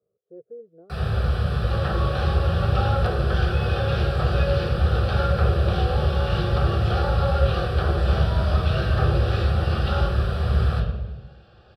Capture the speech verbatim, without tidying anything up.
ಶೆಫೀಲ್ಡ್ನ